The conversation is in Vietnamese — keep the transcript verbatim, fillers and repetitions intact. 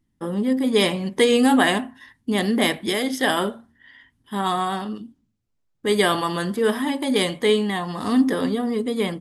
Ừ, với cái vàng tiên á bạn, nhìn đẹp dễ sợ. Ờ, bây giờ mà mình chưa thấy cái vàng tiên nào mà ấn tượng giống như cái vàng